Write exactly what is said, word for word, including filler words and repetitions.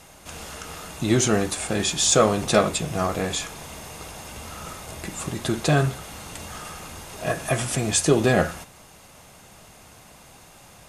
The user interface is so intelligent nowadays. forty-two ten, and everything is still there.